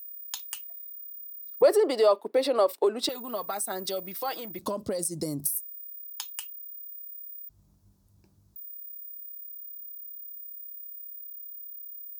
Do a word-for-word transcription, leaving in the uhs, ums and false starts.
Wetin be the occupation of Olusegun Obasanjo before im become president?